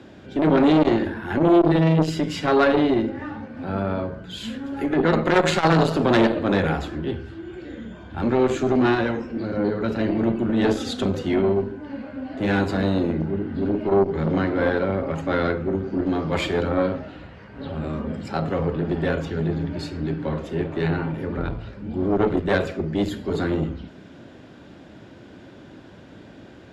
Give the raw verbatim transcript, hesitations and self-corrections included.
किनभने हामीले शिक्षालाई एकदम एउटा प्रयोगशाला जस्तो बनाइ बनाइरहेको छौँ कि हाम्रो सुरुमा एउटा चाहिँ गुरुकुलीय सिस्टम थियो। त्यहाँ चाहिँ गुरु गुरुको घरमा गएर अथवा गुरुकुलमा बसेर छात्रहरूले विद्यार्थीहरूले जुन किसिमले पढ्थे त्यहाँ एउटा गुरु र विद्यार्थीको बिचको चाहिँ